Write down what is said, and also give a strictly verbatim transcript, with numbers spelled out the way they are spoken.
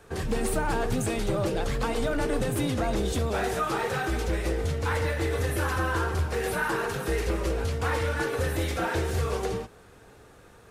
Bensa tu señora, ayona tu desiba ni show. I saw I love you, babe. I tell you the sa, the sa tu señora, ayona tu desiba ni show.